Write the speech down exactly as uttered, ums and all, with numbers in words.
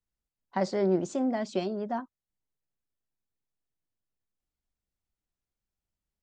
还是女性的、悬疑的？